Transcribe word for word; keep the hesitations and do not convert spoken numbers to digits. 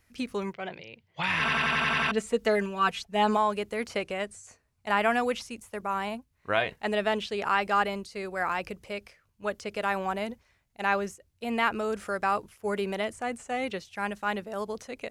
people in front of me. Wow. I just sit there and watch them all get their tickets, and I don't know which seats they're buying. Right. And then eventually I got into where I could pick what ticket I wanted, and I was in that mode for about forty minutes, I'd say, just trying to find available tickets.